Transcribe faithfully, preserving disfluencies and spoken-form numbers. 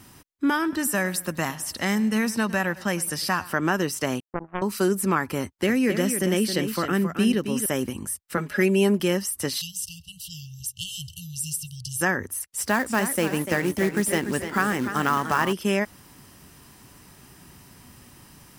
Mom deserves the best, and there's no better place to shop for Mother's Day. Whole Foods Market. They're your, They're destination, your destination for unbeatable, for unbeatable savings. From premium gifts to show-stopping flowers and irresistible desserts. Start, Start by saving thirty-three percent with Prime on all body care.